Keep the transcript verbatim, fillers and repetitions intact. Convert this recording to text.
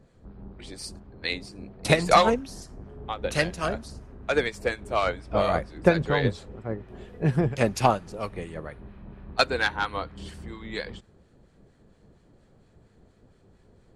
which is amazing. Ten just, times? Oh, ten know. times? I don't think it's ten times. But All right. Ten tons. Ten tons. Okay, you're right. I don't know how much fuel you actually.